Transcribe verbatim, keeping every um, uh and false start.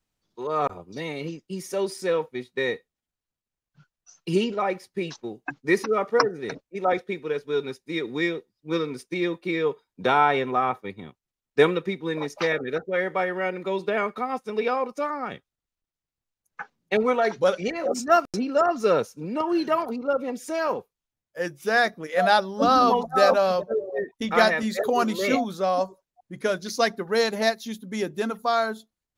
oh man, he, he's so selfish that he likes people. This is our president. He likes people that's willing to steal, will willing to steal, kill, die, and lie for him. Them the people in this cabinet. That's why everybody around him goes down constantly all the time. And we're like, but yeah, he loves, he loves us. No, he don't. He loves himself. Exactly. And I love that uh, he got these corny shoes off, because just like the red hats used to be identifiers,